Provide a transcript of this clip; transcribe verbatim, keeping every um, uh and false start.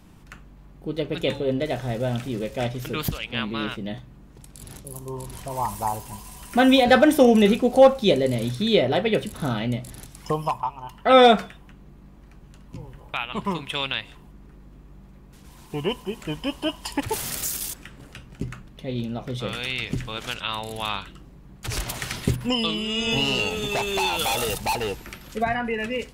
กูจะไปเก็บปืนได้จากใครบ้างที่อยู่ใกล้ๆที่สุดดูสวยงามมากสินะมันดูสว่างได้ครับมันมีอันดับเบิลซูมเนี่ยที่กูโคตรเกลียดเลยเนี่ยไอ้เหี้ยไร้ประโยชน์ชิบหายเนี่ยซูมสองครั้งนะเออป่าลองซูมโชว์หน่อยดึ๊ดดึ๊ดดึ๊ดดึ๊ดดึ๊ดแค่ยิงล็อกเฉยเฮ้ยเฟิร์สมันเอาว่ะนี่จับตาบาเลตบาเลตพี่บายน้ำดีเลยพี่